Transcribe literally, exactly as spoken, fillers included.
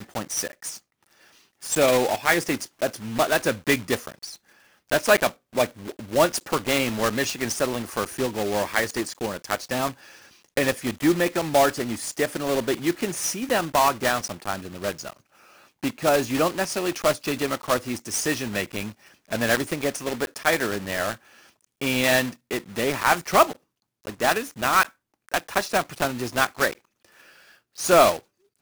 point six. So Ohio State's that's that's a big difference. That's like a like once per game where Michigan's settling for a field goal where Ohio State's scoring a touchdown. And if you do make them march and you stiffen a little bit, you can see them bogged down sometimes in the red zone because you don't necessarily trust J J McCarthy's decision-making, and then everything gets a little bit tighter in there, and it, they have trouble. Like that is not, that touchdown percentage is not great. So